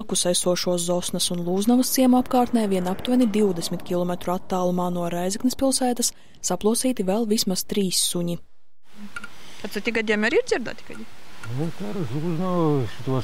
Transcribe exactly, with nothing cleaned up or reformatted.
Blakus esošos Zosnas un Lūznavas ciemu apkārtnē vien aptuveni divdesmit kilometru attālumā no Rēzeknes pilsētas saplosīti vēl vismaz trīs suņi. Pēc cik gadiem arī ir dzirdēti? Nu, tā ir uz Lūznavu,